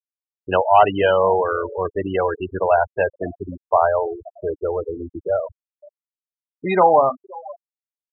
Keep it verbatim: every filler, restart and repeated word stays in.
you know, audio or, or video or digital assets into these files to go where they need to go. You know, uh,